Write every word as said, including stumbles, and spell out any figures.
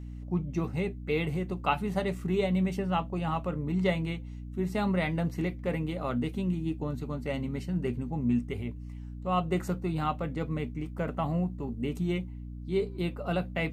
कुछ जो है पेड है, तो काफी सारे फ्री एनिमेशन आपको यहाँ पर मिल जाएंगे। फिर से हम रैंडम सिलेक्ट करेंगे और देखेंगे कि कौन से कौन से एनिमेशन देखने को मिलते हैं। तो आप देख सकते हो यहाँ पर जब मैं क्लिक करता हूँ तो देखिए ये एक अलग टाइप